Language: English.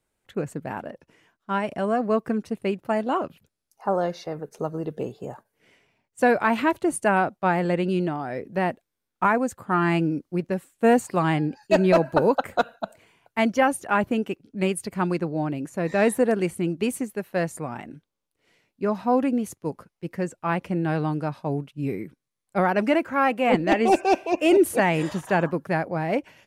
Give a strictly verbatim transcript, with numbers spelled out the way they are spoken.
to us about it. Hi, Ella. Welcome to Feed, Play, Love. Hello, Chev. It's lovely to be here. So I have to start by letting you know that I was crying with the first line in your book. And just, I think it needs to come with a warning. So those that are listening, this is the first line. You're holding this book because I can no longer hold you. All right, I'm going to cry again. That is insane to start a book that way.